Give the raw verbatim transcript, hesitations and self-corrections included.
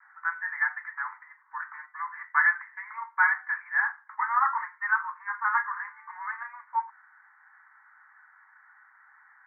bastante elegante que sea un P I B, por ejemplo, eh, pagas diseño, pagas calidad. Bueno, ahora conecté las bocinas a la corriente y como ven hay un foco.